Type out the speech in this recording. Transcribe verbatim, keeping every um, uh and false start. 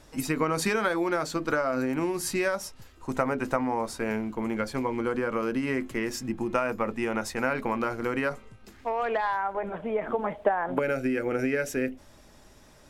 ¿Y se conocieron algunas otras denuncias? Justamente estamos en comunicación con Gloria Rodríguez, que es diputada del Partido Nacional. ¿Cómo andás, Gloria? Hola, buenos días, ¿cómo están? Buenos días, buenos días. Eh.